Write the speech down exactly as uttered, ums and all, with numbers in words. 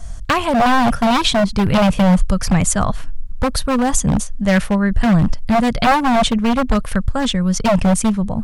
I had no inclination to do anything with books myself. Books were lessons, therefore repellent, and that anyone should read a book for pleasure was inconceivable.